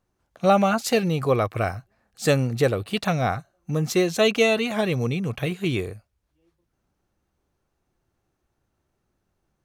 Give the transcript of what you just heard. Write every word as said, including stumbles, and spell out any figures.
लामा सेरनि गलाफ्रा जों जेरावखि थाङा मोनसे जायगायारि हारिमुनि नुथाय होयो।